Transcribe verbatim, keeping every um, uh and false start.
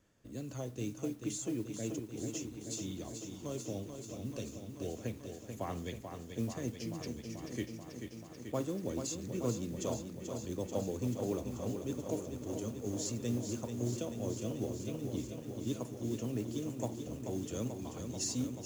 印太地區必須要繼續保持自由、開放、穩定、和平、繁榮，並且係尊重主權。為咗維持呢個現狀，美國國務卿布林肯、美國國防部長奧斯汀以及澳洲外長黃英賢以及副總理兼國防部長馬爾斯